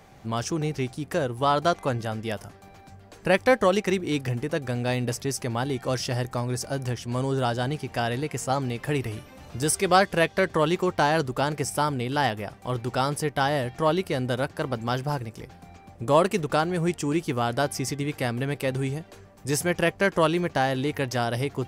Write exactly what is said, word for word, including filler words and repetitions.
माशू ने रेकी कर वारदात को अंजाम दिया था। ट्रैक्टर ट्रॉली करीब एक घंटे तक गंगा इंडस्ट्रीज के मालिक और शहर कांग्रेस अध्यक्ष मनोज राजानी के कार्यालय के सामने खड़ी रही, जिसके बाद ट्रैक्टर ट्रॉली को टायर दुकान के सामने लाया गया और दुकान से टायर ट्रॉली के अंदर रखकर बदमाश भाग निकले। गौड़ की दुकान में हुई चोरी की वारदात सीसीटीवी कैमरे में कैद हुई है, जिसमें ट्रैक्टर ट्रॉली में टायर लेकर जा रहे कुछ